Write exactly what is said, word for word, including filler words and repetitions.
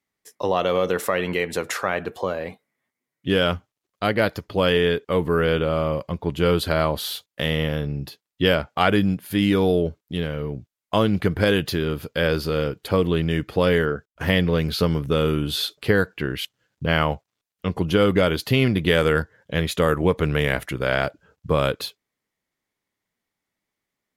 a lot of other fighting games I've tried to play. Yeah, I got to play it over at uh, Uncle Joe's house, and yeah, I didn't feel, you know, uncompetitive as a totally new player handling some of those characters. Now, Uncle Joe got his team together and he started whooping me after that, but